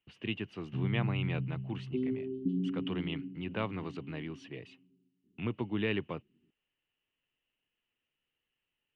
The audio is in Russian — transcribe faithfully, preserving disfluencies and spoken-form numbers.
встретиться с двумя моими однокурсниками, с которыми недавно возобновил связь. Мы погуляли по